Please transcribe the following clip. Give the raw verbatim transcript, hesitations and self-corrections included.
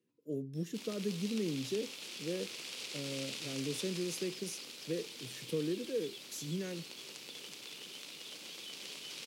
o bu şutlarda girmeyince ve e, yani Los Angeles Lakers ve şutörleri de yine